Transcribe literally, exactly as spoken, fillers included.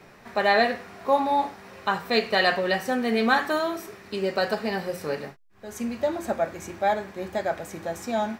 para ver cómo afecta a la población de nemátodos y de patógenos de suelo. Los invitamos a participar de esta capacitación